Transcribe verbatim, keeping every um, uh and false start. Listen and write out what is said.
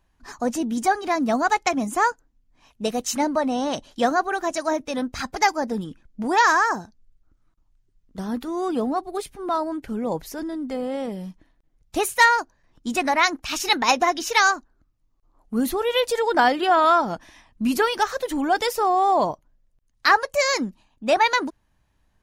어제 미정이랑 영화 봤다면서? 내가 지난번에 영화 보러 가자고 할 때는 바쁘다고 하더니 뭐야? 나도 영화 보고 싶은 마음은 별로 없었는데. 됐어! 이제 너랑 다시는 말도 하기 싫어. 왜 소리를 지르고 난리야? 미정이가 하도 졸라대서. 아무튼 내 말만 무...